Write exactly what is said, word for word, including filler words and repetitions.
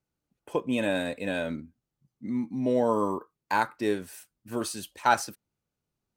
put me in a in a more active versus passive